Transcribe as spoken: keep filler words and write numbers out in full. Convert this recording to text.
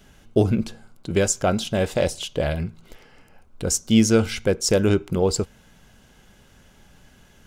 Und du wirst ganz schnell feststellen, dass diese spezielle Hypnose